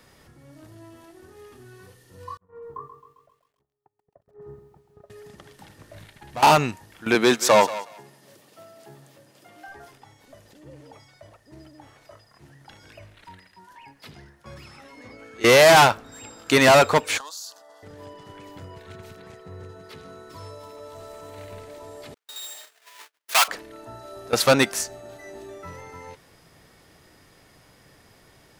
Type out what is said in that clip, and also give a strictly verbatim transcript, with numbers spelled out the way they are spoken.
Mann, Wildsau. Yeah, genialer Kopfschuss. Fuck, das war nix.